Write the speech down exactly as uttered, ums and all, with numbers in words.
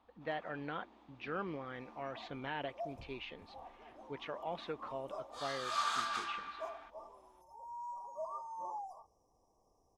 that are not germline are somatic mutations, which are also called acquired mutations.